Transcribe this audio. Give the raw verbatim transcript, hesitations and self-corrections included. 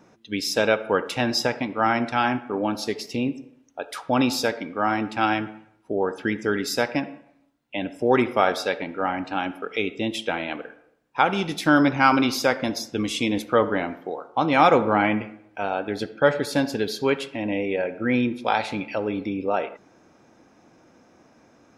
to be set up for a ten second grind time for one sixteenth, a twenty second grind time for three thirty-second, and a forty-five second grind time for eighth inch diameter. How do you determine how many seconds the machine is programmed for? On the auto grind, uh, there's a pressure sensitive switch and a uh, green flashing L E D light.